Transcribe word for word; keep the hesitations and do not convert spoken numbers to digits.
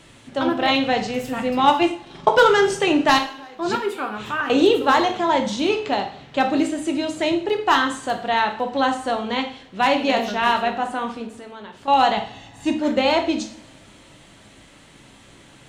Então, para invadir esses imóveis, ou pelo menos tentar... Aí vale aquela dica que a Polícia Civil sempre passa para a população, né? Vai viajar, vai passar um fim de semana fora, se puder pedir